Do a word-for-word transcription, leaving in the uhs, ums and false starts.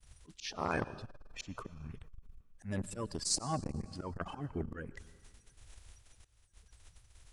"Child," she cried, and then fell to sobbing as though her heart would break.